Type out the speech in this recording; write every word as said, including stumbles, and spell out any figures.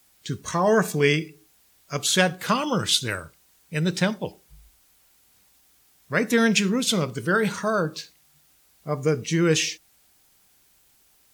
to powerfully upset commerce there in the temple. Right there in Jerusalem, at the very heart of the Jewish